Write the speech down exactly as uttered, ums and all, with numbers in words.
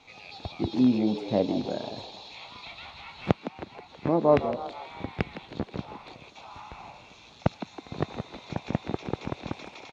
The evening teddy bear. What about that?